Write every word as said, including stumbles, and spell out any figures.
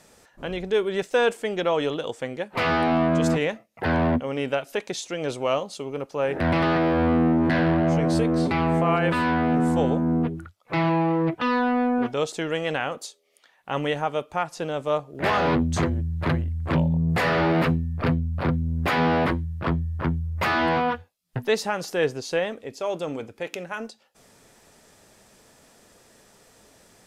And you can do it with your third finger or your little finger, just here. And we need that thickest string as well, so we're going to play string six, five, and four, with those two ringing out. And we have a pattern of a one, two, three, four. This hand stays the same, it's all done with the picking hand.